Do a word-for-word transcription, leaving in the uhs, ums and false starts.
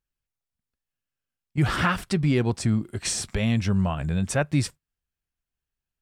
You have to be able to expand your mind. And it's at these